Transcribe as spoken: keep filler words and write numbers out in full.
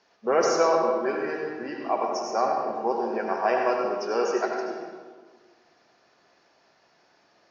Mercer und Lillian blieben aber zusammen und wurden in ihrer Heimat New Jersey aktiv.